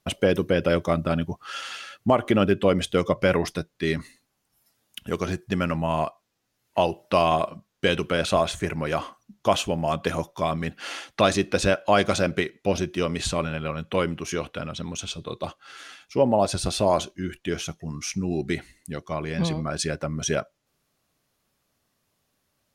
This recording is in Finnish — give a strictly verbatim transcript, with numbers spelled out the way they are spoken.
P to P:tä, joka on tämä niin kuin markkinointitoimisto, joka perustettiin, joka sitten nimenomaan auttaa P to P SaaS-firmoja kasvamaan tehokkaammin, tai sitten se aikaisempi positio, missä olin, eli olin toimitusjohtajana semmoisessa tota, suomalaisessa SaaS-yhtiössä kuin Snoobi, joka oli ensimmäisiä tämmöisiä